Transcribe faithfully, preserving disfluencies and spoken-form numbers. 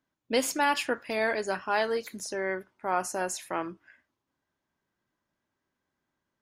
Mismatch repair is a highly conserved process from